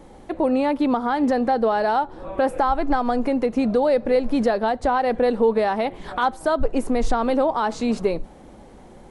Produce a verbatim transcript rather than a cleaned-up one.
पूर्णिया की महान जनता द्वारा प्रस्तावित नामांकन तिथि दो अप्रैल की जगह चार अप्रैल हो गया है। आप सब इसमें शामिल हो, आशीष दें।